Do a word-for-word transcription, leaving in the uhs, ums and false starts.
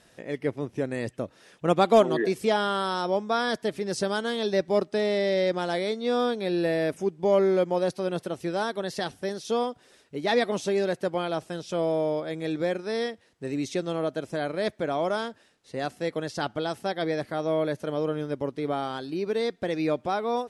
el que funcione esto. Bueno, Paco, Muy noticia bien. bomba este fin de semana en el deporte malagueño, en el eh, fútbol modesto de nuestra ciudad, con ese ascenso. Eh, ya había conseguido el Estepona el ascenso en el verde, de División de Honor a Tercera Red, pero ahora se hace con esa plaza que había dejado la Extremadura Unión Deportiva libre, previo pago,